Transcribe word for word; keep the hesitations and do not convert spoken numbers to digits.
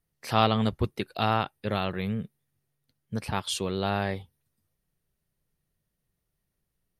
Thlalang na put tikah i ralring, na thlak sual lai.